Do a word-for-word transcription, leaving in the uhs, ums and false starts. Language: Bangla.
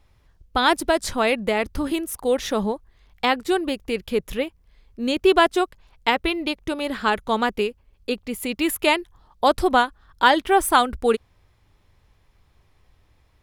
পাঁচ বা ছয়ের দ্ব্যর্থহীন স্কোর সহ একজন ব্যক্তির ক্ষেত্রে, নেতিবাচক অ্যাপেন্ডেক্টমির হার কমাতে একটি সিটি স্ক্যান অথবা আল্ট্রাসাউন্ড পরীক্ষা করা হয়।